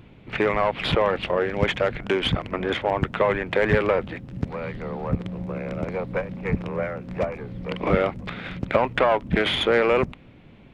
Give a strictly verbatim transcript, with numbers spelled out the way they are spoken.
I'm feeling awful sorry for you and wished I could do something. I just wanted to call you and tell you I loved you. Well, you're a wonderful man. I got a bad case of laryngitis, but... Well, don't talk. Just say a little...